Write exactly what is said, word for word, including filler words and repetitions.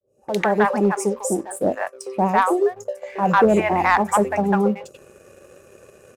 Everybody comes to since the two thousand. I've been at Ashley Farm